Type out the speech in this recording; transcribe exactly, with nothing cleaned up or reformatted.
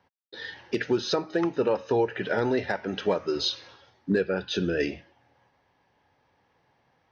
It was something that I thought could only happen to others, never to me.